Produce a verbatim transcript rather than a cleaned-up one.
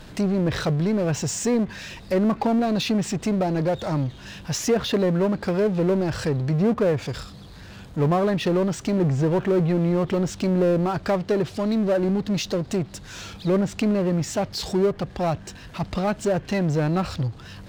אקטיביים, מחבלים, מרססים, אין מקום לאנשים מסיתים בהנהגת עם. השיח שלהם לא מקרב ולא מאחד, בדיוק ההפך. לומר להם שלא נסכים לגזרות לא הגיוניות, לא נסכים למעקב טלפונים ואלימות משטרתית, לא נסכים לרמיסת זכויות הפרט. הפרט זה אתם, זה אנחנו.